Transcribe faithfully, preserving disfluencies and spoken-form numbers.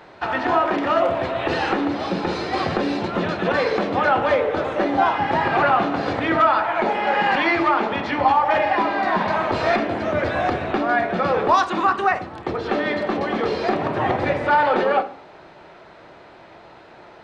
Did you already go? Wait, hold on, wait. Hold on. D-Rock. D-Rock, did you already? All right, go. Walter, move out the way. What's your name before you? Okay, Silo, you're up.